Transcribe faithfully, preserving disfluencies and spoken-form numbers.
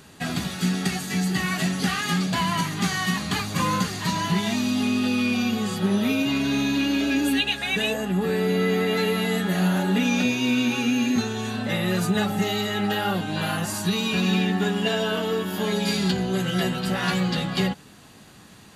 Nothing up my sleeve but love for you and a little time to get